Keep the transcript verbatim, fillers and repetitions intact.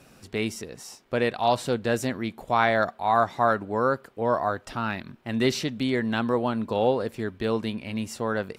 basis, but it also doesn't require our hard work or our time. And this should be your number one goal if you're building any sort of